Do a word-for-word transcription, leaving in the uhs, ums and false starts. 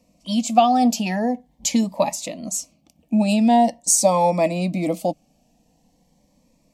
Each volunteer, two questions. We met so many beautiful